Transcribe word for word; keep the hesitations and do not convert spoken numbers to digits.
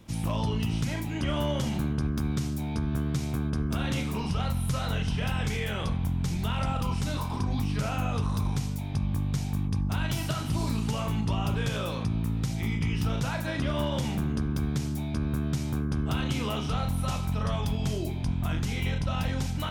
солнечным днем. Они кружатся ночами на радужных кручах. Они танцуют лампады и дышат огнем. Они ложатся в траву, они летают на